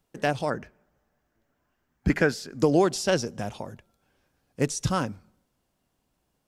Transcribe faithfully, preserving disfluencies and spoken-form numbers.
that hard because the Lord says it that hard. It's time.